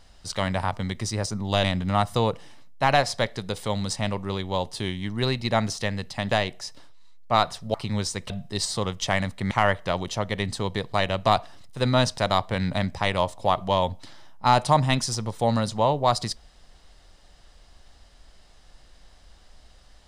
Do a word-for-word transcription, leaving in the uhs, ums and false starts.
was going to happen because he hasn't landed. And I thought that aspect of the film was handled really well too. You really did understand the ten stakes, but Walking was the this sort of chain of character, which I'll get into a bit later. But for the most, set up and, and paid off quite well. Uh, Tom Hanks is a performer as well, whilst he's